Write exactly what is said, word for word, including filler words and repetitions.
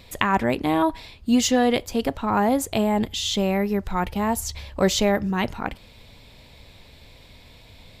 ad right now, you should take a pause and share your podcast or share my podcast.